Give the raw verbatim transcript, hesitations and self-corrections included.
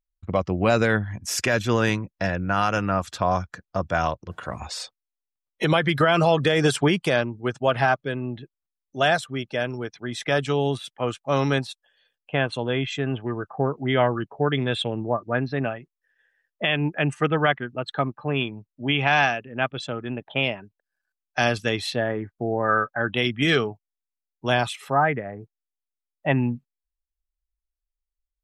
about the weather and scheduling and not enough talk about lacrosse. It might be Groundhog Day this weekend with what happened last weekend with reschedules, postponements, cancellations. We record, we are recording this on what, Wednesday night. And and for the record, let's come clean. We had an episode in the can, as they say, for our debut last Friday. And